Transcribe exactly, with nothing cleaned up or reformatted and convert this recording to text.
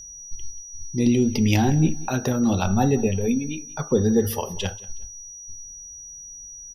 Negli ultimi anni alternò la maglia del Rimini a quella del Foggia.